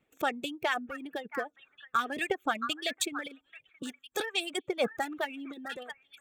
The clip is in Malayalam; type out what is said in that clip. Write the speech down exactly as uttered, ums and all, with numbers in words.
ഫണ്ടിംഗ് ക്യാമ്പയിനുകൾക്ക് അവരുടെ ഫണ്ടിംഗ് ലക്ഷ്യങ്ങളിൽ ഇത്ര വേഗത്തിൽ എത്താൻ കഴിയുമെന്നത്